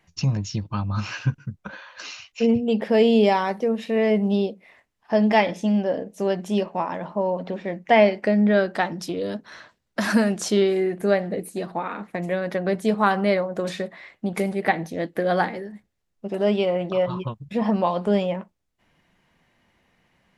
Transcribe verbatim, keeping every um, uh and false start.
进了计划吗？嗯，你可以呀，就是你很感性的做计划，然后就是带跟着感觉去做你的计划，反正整个计划内容都是你根据感觉得来的，我觉得也也也不是很矛盾呀。